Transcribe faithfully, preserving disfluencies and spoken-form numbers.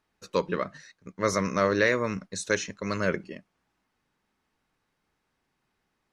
топлива к возобновляемым источникам энергии.